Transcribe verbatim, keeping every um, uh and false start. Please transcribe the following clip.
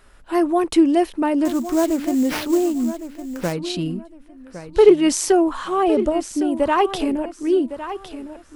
"I want to lift my little brother from the swing," cried she, "but it is so high above me that I cannot reach."